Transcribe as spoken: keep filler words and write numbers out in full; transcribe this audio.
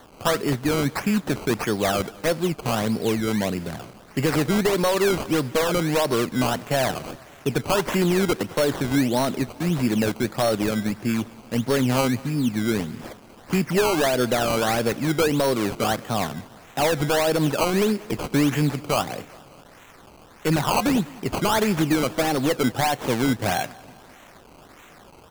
part is guaranteed to fit your route every time or your money back. Because with eBay Motors, you're burning rubber, not cash. With the parts you need at the prices you want, it's easy to make your car the M V P and bring home huge wins. Keep your ride or die alive at ebay motors dot com. Eligible items only, exclusions apply. In the hobby, it's not easy being a fan of ripping packs or repacks.